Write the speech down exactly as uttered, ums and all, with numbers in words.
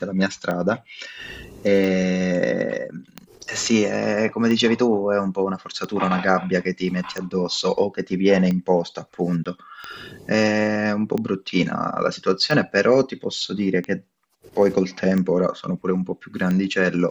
della mia strada. E sì, è, come dicevi tu, è un po' una forzatura, una gabbia che ti metti addosso o che ti viene imposta, appunto. È un po' bruttina la situazione, però ti posso dire che poi col tempo, ora sono pure un po' più grandicello,